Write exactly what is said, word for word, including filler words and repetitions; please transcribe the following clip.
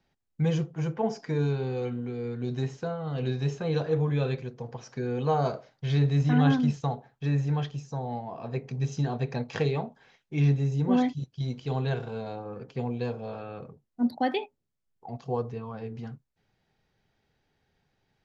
Mais je, je pense que le, le dessin, le dessin, il a évolué avec le temps parce que là, j'ai des images qui Ah, sont, j'ai des images qui sont avec dessinées avec un crayon et j'ai des images ouais. qui, qui, qui ont l'air, euh, qui ont l'air euh, En trois D? en trois D, ouais, bien.